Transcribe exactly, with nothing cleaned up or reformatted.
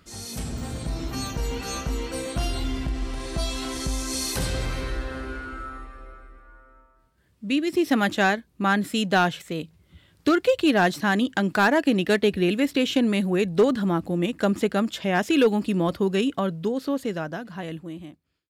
BBC समाचार मानसी दाश से। तुर्की की राजधानी अंकारा के निकट एक रेलवे स्टेशन में हुए दो धमाकों में कम से कम छियासी लोगों की मौत हो गई और दो सौ से ज्यादा घायल हुए हैं।